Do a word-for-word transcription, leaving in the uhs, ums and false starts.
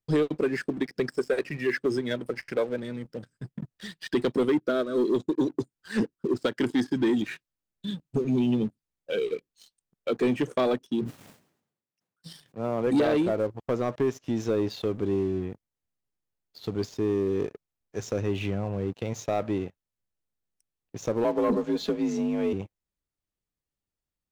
morreu pra descobrir que tem que ser sete dias cozinhando pra tirar o veneno, então a gente tem que aproveitar, né, o, o, o sacrifício deles, no mínimo. É, é o que a gente fala aqui. Não, legal, aí... cara, eu vou fazer uma pesquisa aí sobre sobre esse, essa região aí, quem sabe quem sabe logo logo eu vi o seu vizinho aí.